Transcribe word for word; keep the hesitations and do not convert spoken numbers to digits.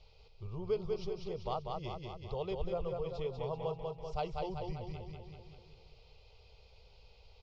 রুবেল হোসেনকে বাদ দিয়ে দলে ফেরানো হয়েছে মোহাম্মদ সাইফুদ্দিন।